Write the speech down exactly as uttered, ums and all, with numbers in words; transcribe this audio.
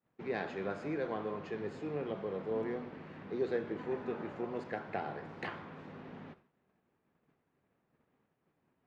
Mi piace la sera quando non c'è nessuno nel laboratorio e io sento il forno, il forno scattare.